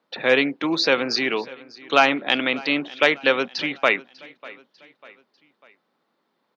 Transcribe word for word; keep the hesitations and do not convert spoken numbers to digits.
Heading two seven zero, climb and maintain flight level three five.